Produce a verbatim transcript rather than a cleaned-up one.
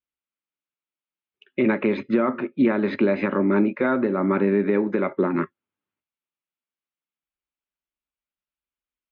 En aquest lloc hi ha l'església romànica de la Mare de Déu de la Plana.